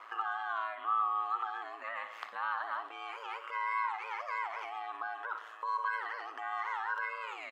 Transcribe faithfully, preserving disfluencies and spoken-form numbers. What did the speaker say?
லாபிகே மறு உமல்தவை